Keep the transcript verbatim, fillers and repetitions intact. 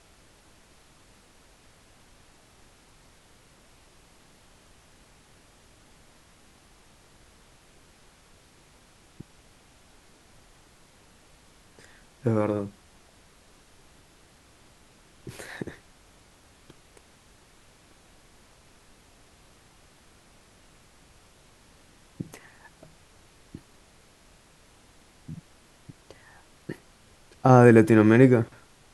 Es verdad. Ah, de Latinoamérica.